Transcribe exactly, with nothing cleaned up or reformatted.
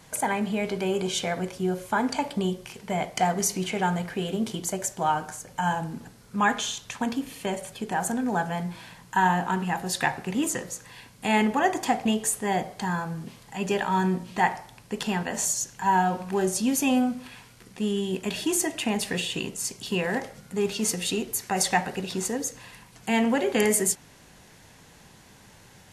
And I'm here today to share with you a fun technique that uh, was featured on the Creating Keepsakes blogs um, March twenty-fifth, two thousand eleven uh, on behalf of Scrapbook Adhesives. And one of the techniques that um, I did on that the canvas uh, was using the adhesive transfer sheets here, the adhesive sheets by Scrapbook Adhesives. And what it is is